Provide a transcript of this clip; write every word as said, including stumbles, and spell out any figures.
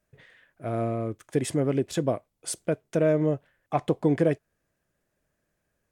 který jsme vedli třeba s Petrem, a to konkrétně